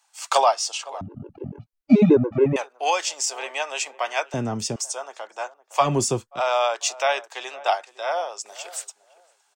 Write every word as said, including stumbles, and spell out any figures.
в классе школьном. Или, например, очень современная, очень понятная нам всем сцена, когда Фамусов э, читает календарь, да, значит,